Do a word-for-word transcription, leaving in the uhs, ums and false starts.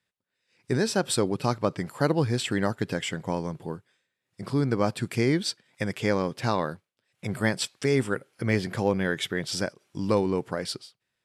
In this episode, we'll talk about the incredible history and architecture in Kuala Lumpur, including the Batu Caves and the K L O Tower, and Grant's favorite amazing culinary experiences at low, low prices.